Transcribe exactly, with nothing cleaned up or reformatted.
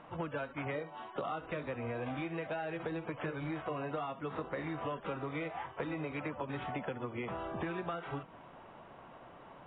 हो जाती है तो आप क्या करेंगे? रणवीर ने कहा अरे पहले पिक्चर रिलीज तो होने दो, आप लोग तो पहली फ्लॉप कर दोगे, पहली नेगेटिव पब्लिसिटी कर दोगे, तो ये बात हो